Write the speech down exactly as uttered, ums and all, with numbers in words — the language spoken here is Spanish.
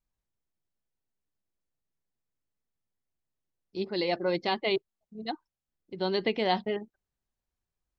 Híjole, y aprovechaste ahí, ¿no? ¿Y dónde te quedaste?